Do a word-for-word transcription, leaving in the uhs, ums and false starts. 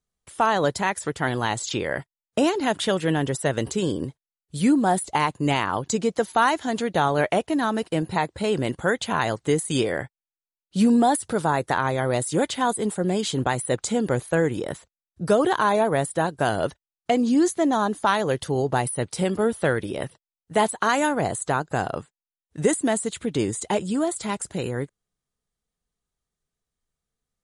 file a tax return last year, and have children under seventeen, you must act now to get the five hundred dollars economic impact payment per child this year. You must provide the I R S your child's information by September thirtieth. Go to I R S dot gov and use the non-filer tool by September thirtieth. That's I R S dot gov. This message produced at U S Taxpayer